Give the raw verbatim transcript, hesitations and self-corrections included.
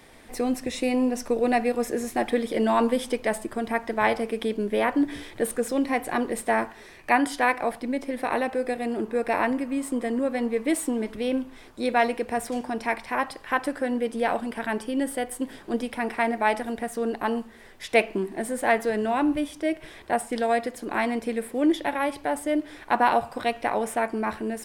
Geschehen des Coronavirus ist es natürlich enorm wichtig, dass die Kontakte weitergegeben werden. Das Gesundheitsamt ist da ganz stark auf die Mithilfe aller Bürgerinnen und Bürger angewiesen, denn nur wenn wir wissen, mit wem die jeweilige Person Kontakt hat, hatte, können wir die ja auch in Quarantäne setzen und die kann keine weiteren Personen anstecken. Es ist also enorm wichtig, dass die Leute zum einen telefonisch erreichbar sind, aber auch korrekte Aussagen machen müssen.